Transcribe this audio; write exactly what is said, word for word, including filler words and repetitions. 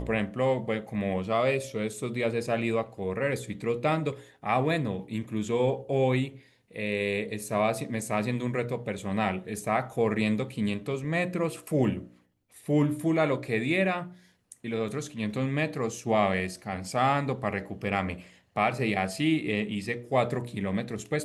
Por ejemplo, bueno, como vos sabes, todos estos días he salido a correr, estoy trotando. Ah, bueno, incluso hoy eh, estaba, haci- me estaba haciendo un reto personal. Estaba corriendo quinientos metros full, full, full a lo que diera. Y los otros quinientos metros suaves, descansando para recuperarme. Parce, y así eh, hice cuatro kilómetros, pues.